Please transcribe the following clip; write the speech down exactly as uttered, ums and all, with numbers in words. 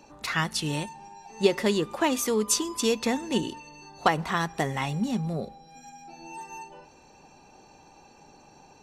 察觉，也可以快速清洁整理，还它本来面目。